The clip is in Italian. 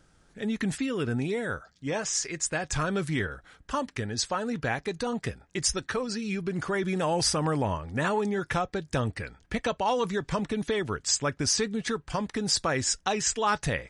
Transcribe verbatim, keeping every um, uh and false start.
And you can feel it in the air. Yes, it's that time of year. Pumpkin is finally back at Dunkin'. It's the cozy you've been craving all summer long, now in your cup at Dunkin'. Pick up all of your pumpkin favorites, like the signature pumpkin spice iced latte,